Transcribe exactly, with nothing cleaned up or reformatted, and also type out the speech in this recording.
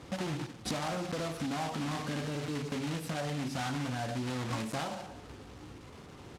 तो चारों तरफ नॉक नॉक कर करके इतने सारे निशान बना दिए हो भाई साहब।